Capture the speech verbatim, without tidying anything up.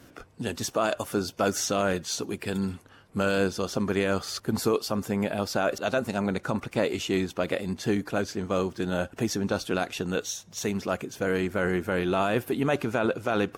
you know, despite offers both sides that we can, M E R S or somebody else can sort something else out. I don't think I'm going to complicate issues by getting too closely involved in a piece of industrial action that seems like it's very, very, very live. But you make a valid, valid